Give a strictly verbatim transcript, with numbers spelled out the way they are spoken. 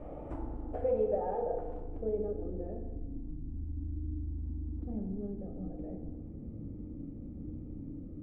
pretty bad. Putting up window. I really don't want to go.